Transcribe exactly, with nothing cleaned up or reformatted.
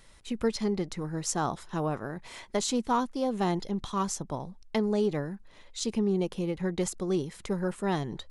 She pretended to herself, however, that she thought the event impossible, and later she communicated her disbelief to her friend.